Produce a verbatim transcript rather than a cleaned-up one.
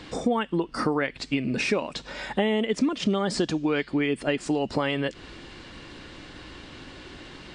quite look correct in the shot. And it's much nicer to work with a floor plane that